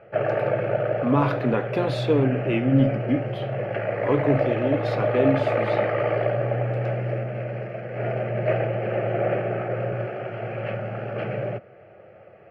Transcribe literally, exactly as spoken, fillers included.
Marc n'a qu'un seul et unique but, reconquérir sa belle Suzy.